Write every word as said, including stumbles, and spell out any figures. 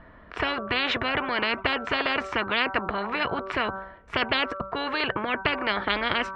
उत्सव देशभर मनयतात जाल्यार सगळ्यांत भव्य उत्सव सदांच कोवील मोटॅग्न हांगा आसता.